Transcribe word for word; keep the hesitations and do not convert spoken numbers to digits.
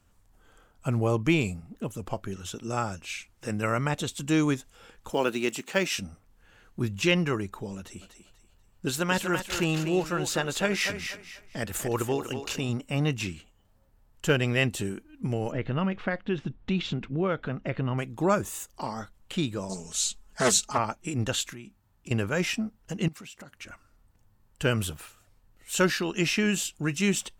and well-being of the populace at large. Then there are matters to do with quality education, with gender equality. There's the matter of clean water and sanitation, and affordable and clean energy. Turning then to more economic factors, the decent work and economic growth are key goals, as are industry, innovation and infrastructure. In terms of social issues, reduced